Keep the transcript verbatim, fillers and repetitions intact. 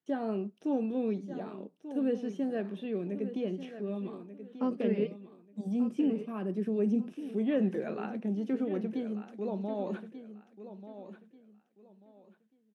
像坐路一样，特别是现在不是有那个电车嘛，我感觉已经进化的，就是我已经不认得了，感觉就是我就变成土老帽了。